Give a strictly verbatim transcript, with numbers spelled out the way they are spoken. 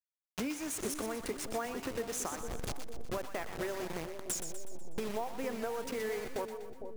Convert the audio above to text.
Jesus is going to explain to the disciples what that really means. He won't be a military or